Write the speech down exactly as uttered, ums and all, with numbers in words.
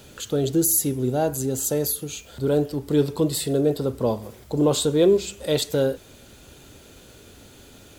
questões de acessibilidades e acessos durante o período de condicionamento da prova. Como nós sabemos, esta